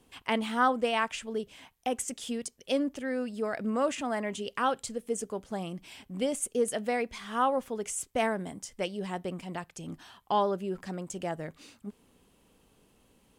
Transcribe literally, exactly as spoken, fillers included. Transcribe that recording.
and how they actually execute in through your emotional energy out to the physical plane. This is a very powerful experiment that you have been conducting, all of you coming together.